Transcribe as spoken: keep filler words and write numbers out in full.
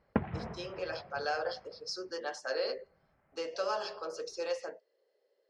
Distingue las palabras de Jesús de Nazaret de todas las concepciones anteriores.